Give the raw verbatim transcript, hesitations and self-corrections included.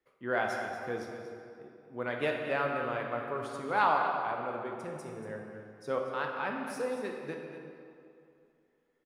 You're asking, because when I get down to my, my first two out, I have another Big Ten team in there. So I, I'm saying that, that